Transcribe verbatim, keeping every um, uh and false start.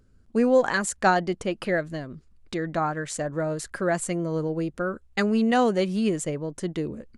"We will ask God to take care of them, dear daughter," said Rose, caressing the little weeper, "and we know that He is able to do it."